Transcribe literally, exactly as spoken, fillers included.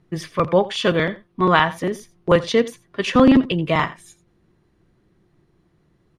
used for bulk sugar, molasses, wood chips, petroleum, and gas.